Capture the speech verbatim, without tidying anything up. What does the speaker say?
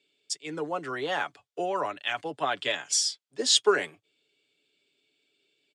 in the Wondery app or on Apple Podcasts. This spring,